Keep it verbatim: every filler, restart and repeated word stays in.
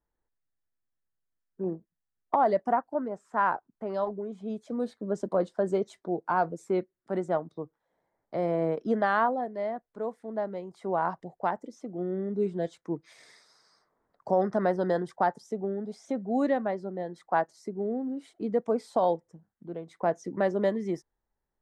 Hum. Olha, pra começar, tem alguns ritmos que você pode fazer, tipo, ah, você, por exemplo, eh, inala, né, profundamente o ar por quatro segundos, né, tipo, conta mais ou menos quatro segundos, segura mais ou menos quatro segundos e depois solta durante quatro segu mais ou menos isso.